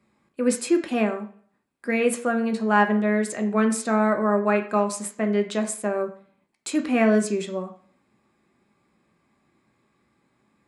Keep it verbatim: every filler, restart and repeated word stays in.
It was too pale, grays flowing into lavenders, and one star or a white gull suspended just so, too pale as usual.